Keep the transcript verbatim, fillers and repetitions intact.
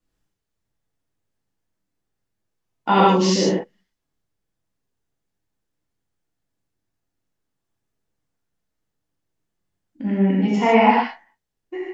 啊，不是。嗯，你猜呀？